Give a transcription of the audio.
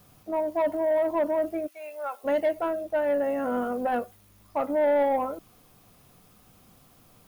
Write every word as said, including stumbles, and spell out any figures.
น้องขอโทษขอโทษจริงๆแบบไม่ได้ตั้งใจเลยอ่ะแบบขอโทษ